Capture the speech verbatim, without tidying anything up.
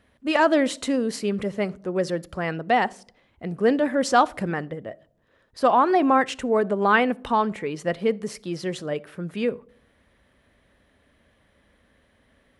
The others, too, seemed to think the wizard's plan the best, and Glinda herself commended it. So on they marched toward the line of palm trees that hid the Skeezers' lake from view.